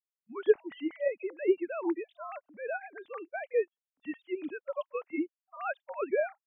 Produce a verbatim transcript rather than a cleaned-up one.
مجھے خوشی ہے کہ نئی گراہوں کے ساتھ میرا Amazon پیکج جس کی مجھے توقع تھی آج پہنچ گیا.